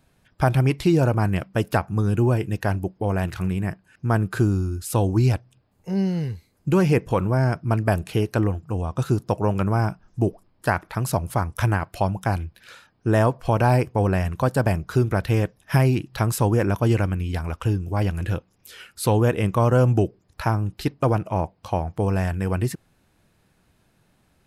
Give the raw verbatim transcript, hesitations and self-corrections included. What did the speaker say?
พันธมิตรที่เยอรมันเนี่ยไปจับมือด้วยในการบุกโปแลนด์ครั้งนี้เนี่ยมันคือโซเวียตด้วยเหตุผลว่ามันแบ่งเค้กกันลงตัวก็คือตกลงกันว่าบุกจากทั้งสองฝั่งขนาบพร้อมกันแล้วพอได้โปแลนด์ก็จะแบ่งครึ่งประเทศให้ทั้งโซเวียตแล้วก็เยอรมนีอย่างละครึ่งว่าอย่างนั้นเถอะโซเวียตเองก็เริ่มบุกทางทิศตะวันออกของโปแลนด์ในวันที่